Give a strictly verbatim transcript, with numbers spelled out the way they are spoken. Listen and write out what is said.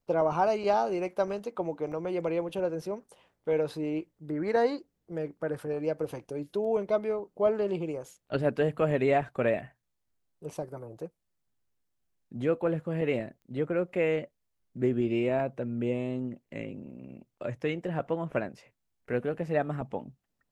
trabajar allá directamente como que no me llamaría mucho la atención, pero si vivir ahí me parecería perfecto. ¿Y tú, en cambio, cuál elegirías? O sea, tú escogerías Corea. Exactamente. ¿Yo cuál escogería? Yo creo que viviría también en... Estoy entre Japón o Francia, pero creo que sería más Japón.